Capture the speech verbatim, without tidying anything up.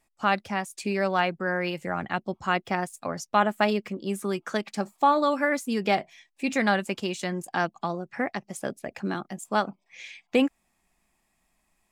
podcast to your library. If you're on Apple Podcasts or Spotify, you can easily click to follow her so you get future notifications of all of her episodes that come out as well. Thanks.